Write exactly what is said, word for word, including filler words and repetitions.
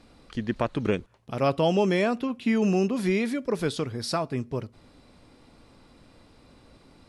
aqui de Pato Branco. Para o atual momento que o mundo vive, o professor ressalta a importância